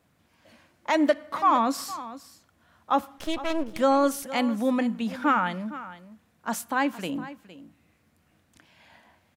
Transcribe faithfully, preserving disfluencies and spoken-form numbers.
And the cause of keeping girls and women behind are stifling.